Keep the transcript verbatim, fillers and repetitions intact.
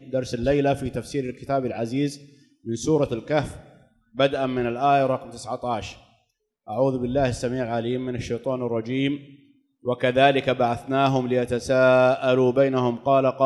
درس الليلة في تفسير الكتاب العزيز من سورة الكهف بدءا من الآية رقم تسعة عشر. أعوذ بالله السميع العليم من الشيطان الرجيم. وكذلك بعثناهم ليتساءلوا بينهم قال